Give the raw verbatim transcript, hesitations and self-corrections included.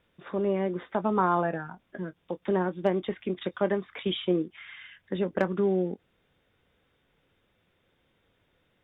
symfonie Gustava Mahlera pod názvem českým překladem Vzkříšení. Takže opravdu